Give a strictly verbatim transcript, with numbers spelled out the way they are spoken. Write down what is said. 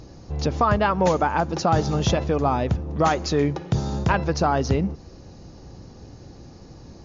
To find out more about advertising on Sheffield Live, write to advertising